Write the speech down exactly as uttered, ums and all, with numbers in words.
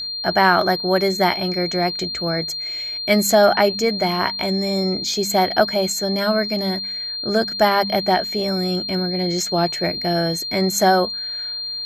about, like, what is that anger directed towards? And so I did that, and then she said, okay, so now we're going to look back at that feeling, and we're going to just watch where it goes. And so